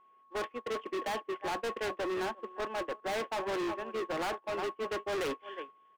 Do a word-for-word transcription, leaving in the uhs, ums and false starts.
Vor fi precipitații slabe, predominant sub formă de ploaie, favorizând izolat condiții de polei.